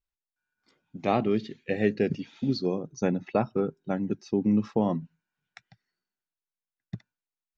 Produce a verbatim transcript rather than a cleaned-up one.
Dadurch erhält der Diffusor seine flache, langgezogene Form.